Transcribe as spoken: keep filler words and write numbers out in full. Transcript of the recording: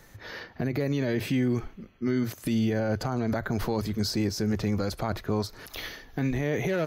And again, you know, if you move the uh, timeline back and forth, you can see it's emitting those particles. And here, here